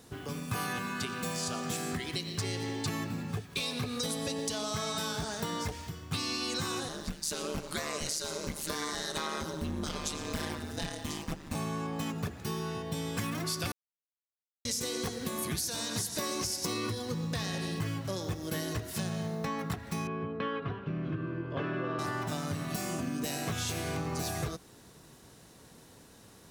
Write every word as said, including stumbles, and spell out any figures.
Befitting such predictivity in those big dull eyes, beeline, so grey, so flat, are we marching like that? Stuck through cyberspace, still we're batty, old and fat. Who are you that shoots us from